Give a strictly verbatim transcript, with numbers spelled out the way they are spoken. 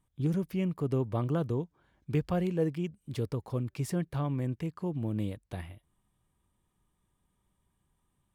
European ᱠᱚᱫᱚ ᱵᱟᱝᱞᱟ ᱫᱚ ᱵᱮᱯᱟᱨᱤ ᱞᱟᱹᱜᱤᱫ ᱡᱚᱛᱚ ᱠᱷᱚᱱ ᱠᱤᱥᱟᱹᱬ ᱴᱷᱟᱣ ᱢᱮᱱᱛᱮ ᱠᱚ ᱢᱚᱱᱮᱭᱮᱫ ᱛᱟᱦᱮᱸ ᱾